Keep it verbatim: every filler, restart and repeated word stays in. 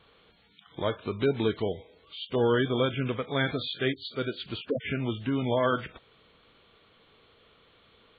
Like the biblical story, the legend of Atlantis states that its destruction was due in large